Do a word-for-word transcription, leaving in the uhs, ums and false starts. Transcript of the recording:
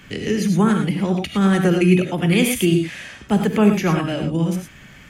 One helped by the lead of an esky, but the boat driver was